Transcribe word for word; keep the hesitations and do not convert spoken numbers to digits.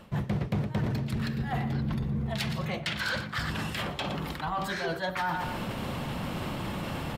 OK， 然后这个再放。